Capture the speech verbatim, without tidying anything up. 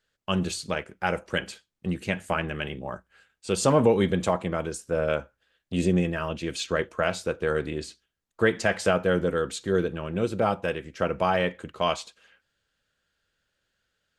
undis like out of print, and you can't find them anymore. So some of what we've been talking about is the using the analogy of Stripe Press, that there are these great texts out there that are obscure that no one knows about, that if you try to buy it could cost